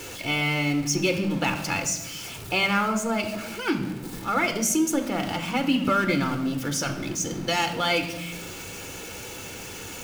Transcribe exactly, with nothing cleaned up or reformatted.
and to get people baptized. And I was like, hmm, all right, this seems like a, a heavy burden on me for some reason. That, like,